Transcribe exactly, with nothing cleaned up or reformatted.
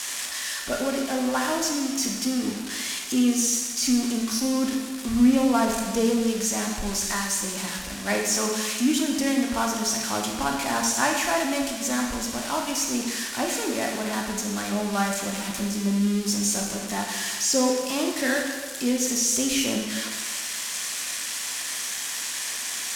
But what it allows me to do is to include real-life daily examples as they happen, right? So usually during the Positive Psychology podcast, I try to make examples, but obviously I forget what happens in my own life, what happens in the news and stuff like that. So Anchor is a station